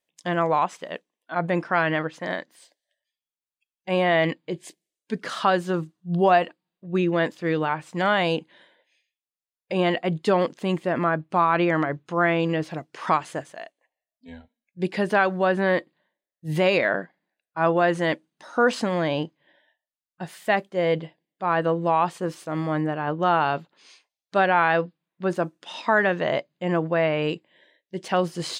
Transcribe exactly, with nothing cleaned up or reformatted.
and I lost it. I've been crying ever since. And it's because of what we went through last night. And I don't think that my body or my brain knows how to process it. Yeah. Because I wasn't there. I wasn't personally affected by the loss of someone that I love, but I was a part of it in a way that tells the